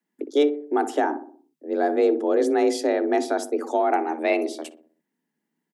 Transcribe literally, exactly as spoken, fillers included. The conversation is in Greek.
Εκεί ματιά. Δηλαδή μπορείς να είσαι μέσα στη χώρα, να δένεις, ας πούμε,